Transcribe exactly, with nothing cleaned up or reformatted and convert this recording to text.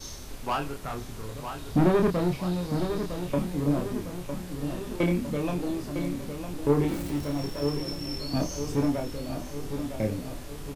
നിരവധി പരീക്ഷണങ്ങൾ വെള്ളം വെള്ളം റോഡിൽ സ്ഥിരം കാഴ്ച